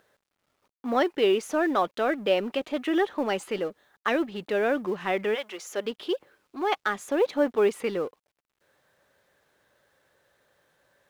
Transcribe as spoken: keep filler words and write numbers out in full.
মই পেৰিছৰ Notre dam কেথেড্ৰেলত সোমাইছিলো আৰু ভিতৰৰ গুহাৰ দৰে দৃশ্য দেখি মই আচৰিত হৈ পৰিছিলোঁ।